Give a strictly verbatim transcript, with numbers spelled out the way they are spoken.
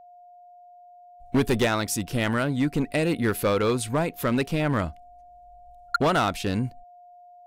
With the Galaxy camera, you can edit your photos right from the camera. One option